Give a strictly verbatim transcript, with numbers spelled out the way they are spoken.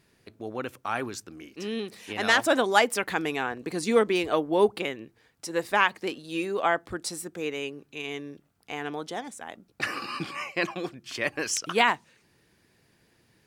Well, what if I was the meat? Mm. You and know? That's why the lights are coming on, because you are being awoken to the fact that you are participating in animal genocide. Animal genocide? Yeah.